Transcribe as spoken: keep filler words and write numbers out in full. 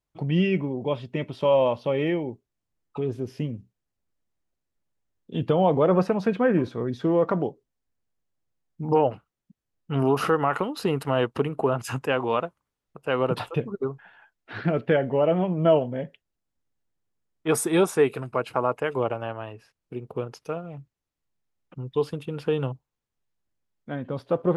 comigo, gosto de tempo só, só eu, coisas assim. Então agora você não sente mais isso, isso acabou. Bom, não vou afirmar que eu não sinto, mas por enquanto, até agora, até agora tá Até, tranquilo. até agora não, não, né? Eu, se- eu sei que não pode falar até agora, né? Mas por enquanto tá. Não tô sentindo isso aí, não. É, então você está